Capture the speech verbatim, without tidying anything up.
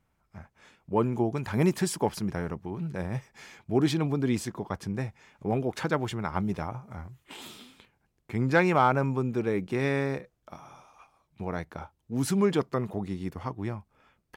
원곡은 당연히 틀 수가 없습니다, 여러분. 네. 모르시는 분들이 있을 것 같은데 원곡 찾아보시면 압니다. 굉장히 많은 분들에게 뭐랄까 웃음을 줬던 곡이기도 하고요.